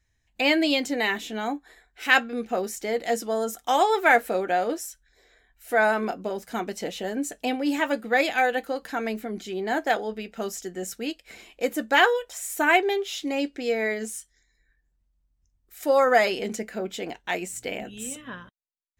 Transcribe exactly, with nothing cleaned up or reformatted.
and the International have been posted, as well as all of our photos from both competitions. And we have a great article coming from Gina that will be posted this week. It's about Simon Schnapier's foray into coaching ice dance. Yeah.